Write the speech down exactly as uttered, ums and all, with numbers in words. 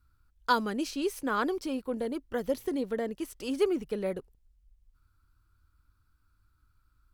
ఆ మనిషి స్నానం చెయ్యకుండానే ప్రదర్శన ఇవ్వడానికి స్టేజి మీదికెళ్ళాడు.